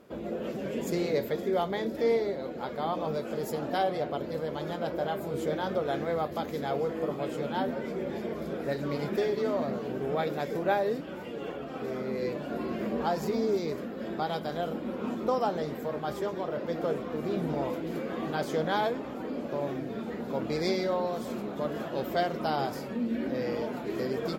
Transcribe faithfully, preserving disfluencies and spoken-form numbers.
Sí, efectivamente, acabamos de presentar y a partir de mañana estará funcionando la nueva página web promocional del Ministerio, Uruguay Natural. Eh, allí van a tener toda la información con respecto al turismo nacional, con, con videos, con ofertas eh, de distintos